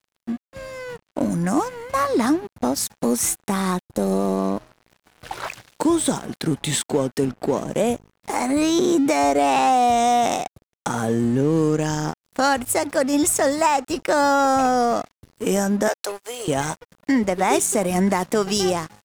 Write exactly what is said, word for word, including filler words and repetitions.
Un'onda l'ha un po' spostato. Cos'altro ti scuote il cuore? Ridere. Allora... forza con il solletico! È andato via? Deve essere andato via.